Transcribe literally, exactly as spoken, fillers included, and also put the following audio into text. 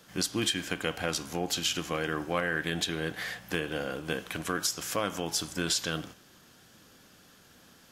This Bluetooth hookup has a voltage divider wired into it that, uh, that converts the five volts of this down to